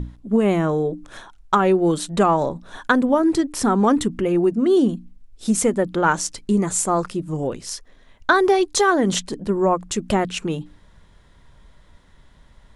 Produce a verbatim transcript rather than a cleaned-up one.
"Well, I was dull and wanted someone to play with me," he said at last in a sulky voice, "and I challenged the rock to catch me."